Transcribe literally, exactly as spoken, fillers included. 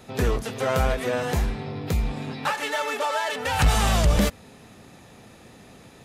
Built to thrive, yeah. I think that we've already know.